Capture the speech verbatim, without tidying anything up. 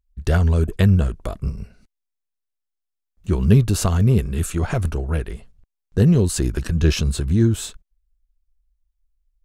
Download EndNote button. You'll need to sign in if you haven't already. Then you'll see the conditions of use,